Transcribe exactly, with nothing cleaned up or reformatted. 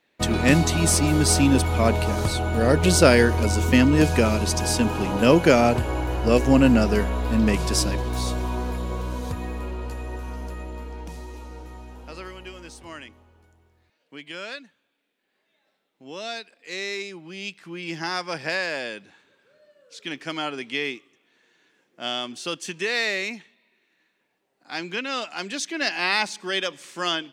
To N T C Messina's podcast, where our desire as the family of God is to simply know God, love one another, and make disciples. How's everyone doing this morning? We good? What a week we have ahead. It's going to come out of the gate. Um, so today, I'm gonna, I'm just going to ask right up front,